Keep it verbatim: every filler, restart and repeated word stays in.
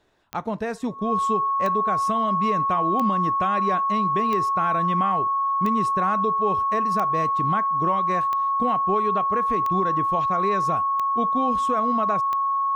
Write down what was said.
Acontece o curso Educação Ambiental Humanitária em Bem-Estar Animal, ministrado por Elizabeth McGroger, com apoio da Prefeitura de Fortaleza. O curso é uma das